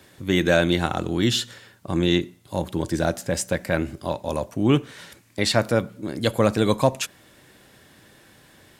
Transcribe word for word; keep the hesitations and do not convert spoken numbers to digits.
védelmi háló is, ami automatizált teszteken alapul, és hát gyakorlatilag a kapcsolat